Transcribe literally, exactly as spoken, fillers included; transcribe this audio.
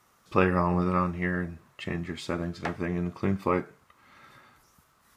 play around with it on here and change your settings and everything in CleanFlight.